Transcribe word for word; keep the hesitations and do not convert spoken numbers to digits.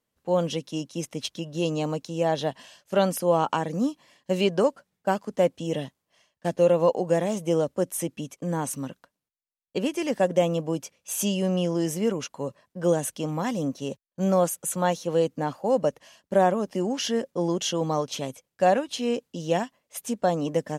Понжики и кисточки гения макияжа Франсуа Арни — видок, как у тапира, которого угораздило подцепить насморк. Видели когда-нибудь сию милую зверушку? Глазки маленькие, нос смахивает на хобот, про рот и уши лучше умолчать. Короче, я Степанида Коцова.